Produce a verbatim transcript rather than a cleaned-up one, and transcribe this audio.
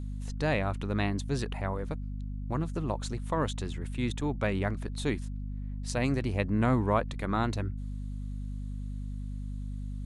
The day after the man's visit, however, one of the Loxley foresters refused to obey young Fitzooth, saying that he had no right to command him.